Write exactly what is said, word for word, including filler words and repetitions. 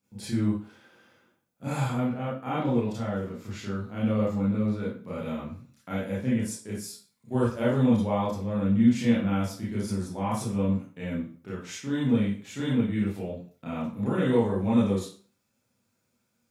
to, uh, I'm, I'm a little tired of it for sure. I know everyone knows it, but um, I, I think it's it's worth everyone's while to learn a new chant mass because there's lots of them and they're extremely, extremely beautiful. Um, and we're going to go over one of those